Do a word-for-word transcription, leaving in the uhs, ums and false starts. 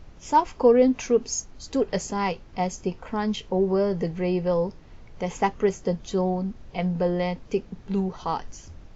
South Korean troops stood aside as they crunched over the gravel that separates the zone and Ballistic Blue Hearts.